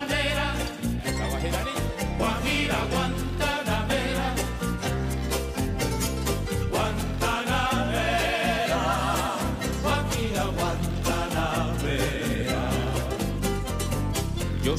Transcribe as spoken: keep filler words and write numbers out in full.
Guajira, Guantanamera, Guantanamera, Guajira, Guantanamera. Yo